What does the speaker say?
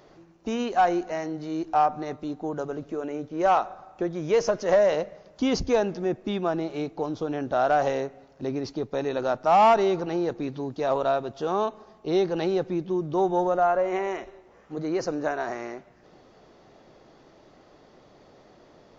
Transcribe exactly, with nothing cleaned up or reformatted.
P I N G, आपने P को double क्यों नहीं किया? क्योंकि ये सच है कि इसके अंत में पी माने एक कॉन्सोनेंट आ रहा है, लेकिन इसके पहले लगातार एक नहीं अपितु क्या हो रहा है बच्चों? एक नहीं अपितु दो वोवल आ रहे हैं। मुझे ये समझाना है।